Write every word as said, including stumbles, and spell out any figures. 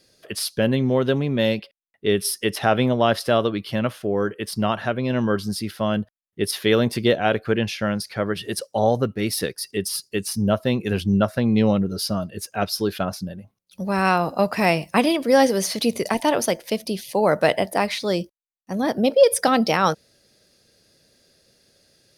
It's spending more than we make. It's it's having a lifestyle that we can't afford. It's not having an emergency fund. It's failing to get adequate insurance coverage. It's all the basics. It's it's nothing. There's nothing new under the sun. It's absolutely fascinating. Wow. Okay. I didn't realize it was fifty. I thought it was like fifty-four, but it's actually, unless maybe it's gone down.